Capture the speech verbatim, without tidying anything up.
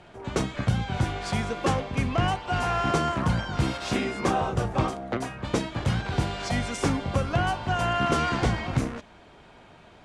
She's a funky mother. She's mother funk. She's a super lover.